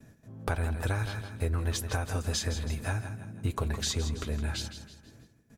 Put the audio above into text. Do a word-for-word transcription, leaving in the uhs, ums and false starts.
para entrar en un estado de serenidad y conexión plenas.